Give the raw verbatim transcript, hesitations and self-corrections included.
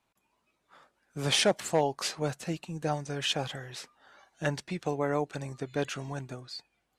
The shopfolks were taking down their shutters, and people were opening the bedroom windows.